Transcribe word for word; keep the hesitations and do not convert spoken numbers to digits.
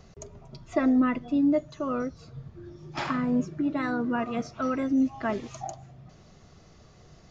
San Martín de Tours ha inspirado varias obras musicales.